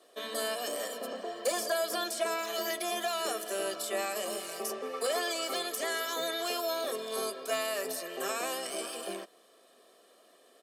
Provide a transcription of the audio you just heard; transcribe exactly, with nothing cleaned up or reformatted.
This love's uncharted off the tracks. We're leaving town, we won't look back tonight.